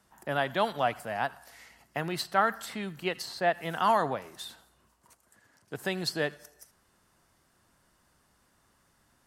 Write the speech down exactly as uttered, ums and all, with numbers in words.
And I don't like that. And we start to get set in our ways. The things that